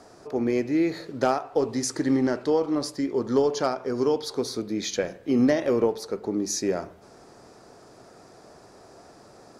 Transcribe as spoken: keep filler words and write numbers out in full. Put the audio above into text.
Po medijih, da o diskriminatornosti odloča Evropsko sodišče in ne Evropska komisija.